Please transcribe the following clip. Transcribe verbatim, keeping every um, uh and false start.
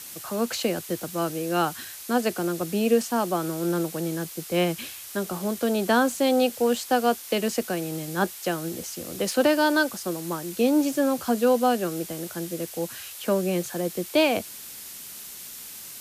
科学者やってたバービーがなぜかなんかビールサーバーの女の子になってて、なんか本当に男性にこう従ってる世界に、ね、なっちゃうんですよ。でそれがなんかそのまあ現実の過剰バージョンみたいな感じでこう表現されてて、